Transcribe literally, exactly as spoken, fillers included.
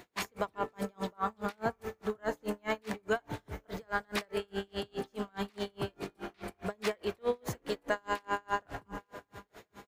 masih bakal panjang banget durasinya. Ini juga perjalanan dari Cimahi Banjar itu sekitar